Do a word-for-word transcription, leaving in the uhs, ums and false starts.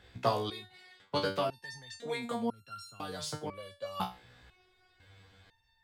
tallin. Otetaan nyt esimerkiksi kuinka moni tässä ajassa, kun löytää